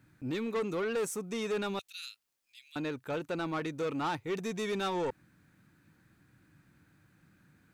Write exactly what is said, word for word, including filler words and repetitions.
ನಿಮ್ಗೊಂದ್ ಒಳ್ಳೆ ಸುದ್ದಿ ಇದೆ ನಮ್ಮ ಹತ್ರ. ನಿಮ್ ಮನೇಲಿ ಕಳ್ತನ ಮಾಡಿದ್ದೋರ್ನ ಹಿಡ್ದಿದೀವಿ ನಾವು.